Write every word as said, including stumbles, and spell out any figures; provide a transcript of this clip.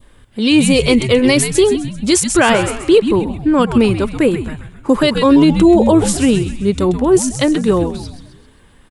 Lizzie and Ernestine despised people not made of paper, who had only two or three little boys and girls.